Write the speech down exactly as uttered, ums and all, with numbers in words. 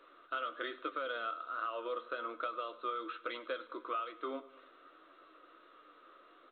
Áno, Christopher Halvorsen ukázal svoju šprinterskú kvalitu.